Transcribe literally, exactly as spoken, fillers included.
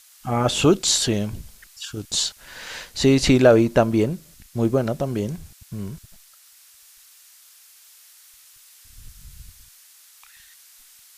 Ah, Suits, sí. Suits. Sí, sí, la vi también. Muy buena también. Mm.